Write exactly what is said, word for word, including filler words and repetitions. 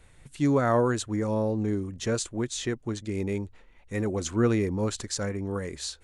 In a few hours we all knew just which ship was gaining, and it was really a most exciting race.